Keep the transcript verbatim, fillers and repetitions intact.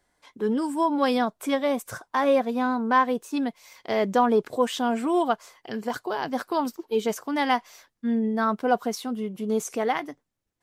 de nouveaux moyens terrestres, aériens, maritimes euh, dans les prochains jours. Vers quoi, vers quoi on se dirige? Est-ce qu'on a, la, on a un peu l'impression du, d'une escalade?